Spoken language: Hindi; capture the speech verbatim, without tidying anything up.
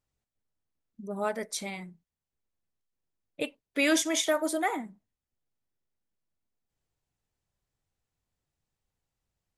बहुत अच्छे हैं। एक पीयूष मिश्रा को सुना है?